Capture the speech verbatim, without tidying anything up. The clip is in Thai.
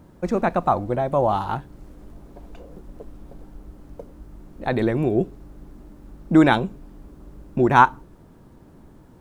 ก็ช่วยแพ็คกระเป๋ากูก็ได้ปะวะอ่ะเดี๋ยวเลี้ยงหมูดูหนังหมูทะ